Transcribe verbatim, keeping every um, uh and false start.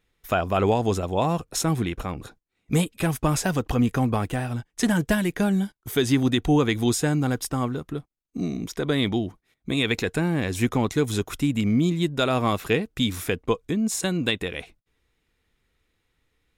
Faire valoir vos avoirs sans vous les prendre. Mais quand vous pensez à votre premier compte bancaire, tu sais, dans le temps à l'école, là, vous faisiez vos dépôts avec vos scènes dans la petite enveloppe. Là. Hum, c'était bien beau. Mais avec le temps, ce vieux compte-là vous a coûté des milliers de dollars en frais, puis vous ne faites pas une scène d'intérêt.